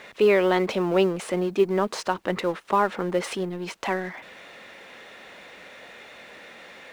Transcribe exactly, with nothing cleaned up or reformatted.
Fear lent him wings, and he did not stop until far from the scene of his terror.